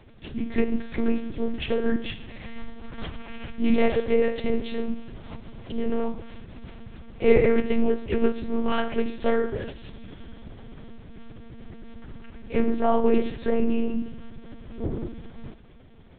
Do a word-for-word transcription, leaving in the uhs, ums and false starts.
You couldn't sleep from church. You had to pay attention. You know, everything was, it was lively service. It was always singing.